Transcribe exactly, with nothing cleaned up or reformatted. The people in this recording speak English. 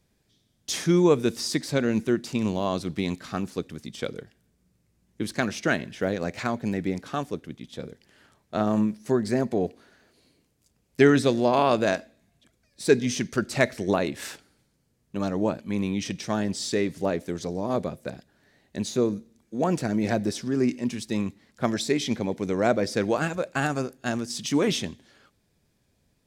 two of the six hundred thirteen laws would be in conflict with each other. It was kind of strange, right? Like, how can they be in conflict with each other? Um, for example, there is a law that said you should protect life no matter what, meaning you should try and save life. There was a law about that. And so one time you had this really interesting conversation come up with a rabbi. Said, well, I have a, I have a, I have a situation.